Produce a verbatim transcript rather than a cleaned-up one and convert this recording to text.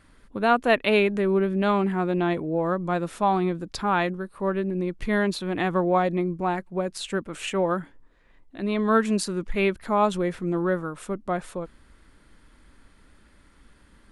Without that aid, they would have known how the night wore by the falling of the tide recorded in the appearance of an ever-widening black wet strip of shore, and the emergence of the paved causeway from the river, foot by foot.